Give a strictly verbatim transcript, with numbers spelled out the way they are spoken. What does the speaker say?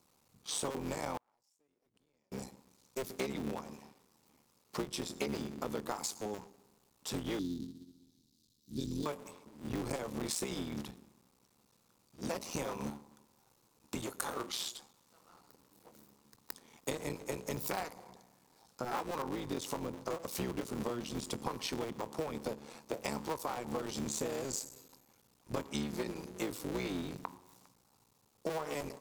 So now I say again, if anyone preaches any other gospel to you than what you have received, let him be accursed. And, and, and in fact, uh, I want to read this from a, a few different versions to punctuate my point. The, the Amplified version says, but even if we or an